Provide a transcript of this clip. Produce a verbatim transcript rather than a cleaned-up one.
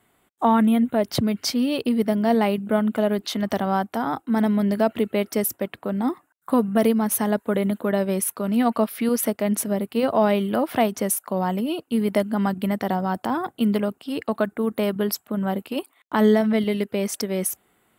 Onion, పచ్చిమిర్చి ఈ విధంగా లైట్ బ్రౌన్ కలర్ వచ్చిన తర్వాత మనం ముందుగా ప్రిపేర్ చేసి పెట్టుకున్న కొబ్బరి మసాలా పొడిని కూడా వేసుకొని ఒక ఫ్యూ సెకండ్స్ వరకు ఆయిల్లో ఫ్రై చేసుకోవాలి. ఈ విధంగా మగ్గిన తర్వాత ఇందులోకి ఒక టూ టేబుల్ స్పూన్ వరకు అల్లం వెల్లుల్లి పేస్ట్ వేసి